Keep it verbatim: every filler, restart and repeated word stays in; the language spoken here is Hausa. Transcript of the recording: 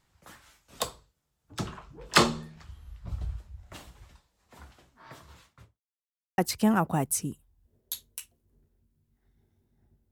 a cikin akwati.